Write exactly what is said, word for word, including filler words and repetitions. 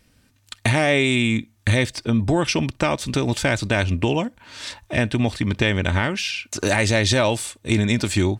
Hij heeft een borgsom betaald van tweehonderdvijftigduizend dollar. En toen mocht hij meteen weer naar huis. Hij zei zelf in een interview...